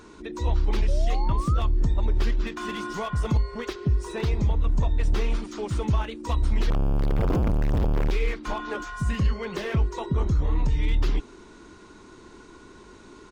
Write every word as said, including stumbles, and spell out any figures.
The talk from this shit, I'm stuck. I'm addicted to these drugs, I'ma quit saying motherfuckers' names before somebody fucks me up. Yeah, partner, see you in hell, fucker, come get me.